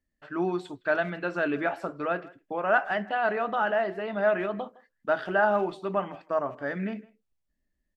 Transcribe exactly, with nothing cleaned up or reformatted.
فلوس والكلام من ده زي اللي بيحصل دلوقتي في الكوره. لا، انت رياضه على زي ما هي رياضه، باخلاقها واسلوبها المحترم، فاهمني؟